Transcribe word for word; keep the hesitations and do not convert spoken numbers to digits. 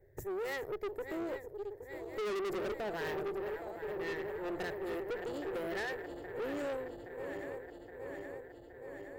Sebenarnya waktu itu tuh tinggal di Mojokerto kan. Nah kontraknya itu di daerah Uyung.